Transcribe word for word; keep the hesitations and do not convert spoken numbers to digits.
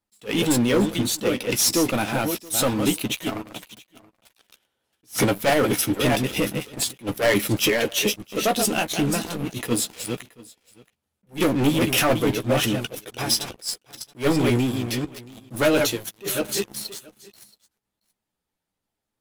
even in the open state, it's still going to have some leakage current. It's going to vary from pin to pin, it's going to vary from chip to chip, but that doesn't actually matter because we don't need a calibrated measurement of capacitance. We only need relative differences.